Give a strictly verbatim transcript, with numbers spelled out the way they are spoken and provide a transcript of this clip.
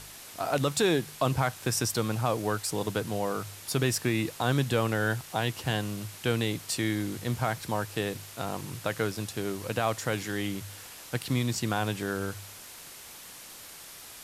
I'd love to unpack the system and how it works a little bit more. So basically, I'm a donor. I can donate to Impact Market. Um, that goes into a DAO treasury, a community manager.